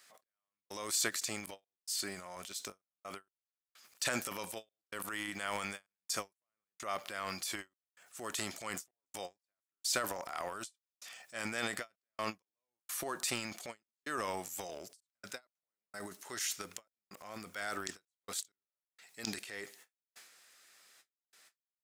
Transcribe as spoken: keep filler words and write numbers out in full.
below sixteen volts, you know, just another tenth of a volt every now and then until it dropped down to fourteen point four volts after several hours. And then it got down below fourteen point zero volts. At that point, I would push the button on the battery that's supposed to indicate